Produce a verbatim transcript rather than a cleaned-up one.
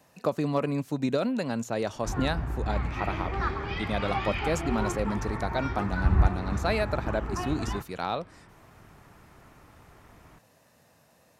Coffee Morning Fubidon dengan saya hostnya Fuad Harahap. Ini adalah podcast di mana saya menceritakan pandangan-pandangan saya terhadap isu-isu viral